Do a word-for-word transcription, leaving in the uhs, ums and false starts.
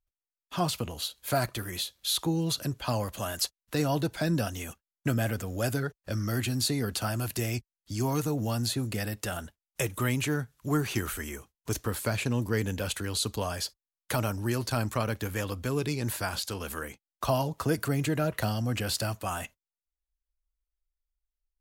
Hospitals, factories, schools, and power plants, they all depend on you. No matter the weather, emergency, or time of day, you're the ones who get it done. At Grainger, we're here for you with professional-grade industrial supplies. Count on real-time product availability and fast delivery. Call, click Grainger dot com, or just stop by.